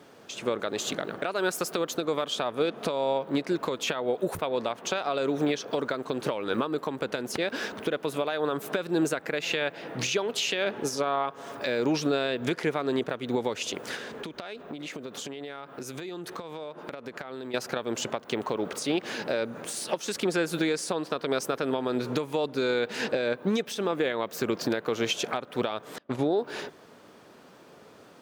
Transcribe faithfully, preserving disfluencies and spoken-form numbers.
właściwe organy ścigania. Rada Miasta Stołecznego Warszawy to nie tylko ciało uchwałodawcze, ale również organ kontrolny. Mamy kompetencje, które pozwalają nam w pewnym zakresie wziąć się za różne wykrywane nieprawidłowości. Tutaj mieliśmy do czynienia z wyjątkowo radykalnym, jaskrawym przypadkiem korupcji. O wszystkim zdecyduje sąd, natomiast na ten moment dowody nie przemawiają absolutnie na korzyść Artura W.